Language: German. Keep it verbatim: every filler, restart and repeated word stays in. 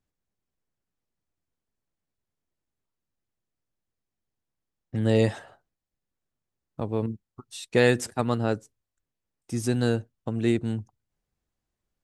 Nee, aber durch Geld kann man halt die Sinne vom Leben